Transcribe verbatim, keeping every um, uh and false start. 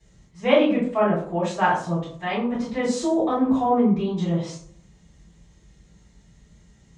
It's very good fun, of course, that sort of thing, but it is so uncommon dangerous.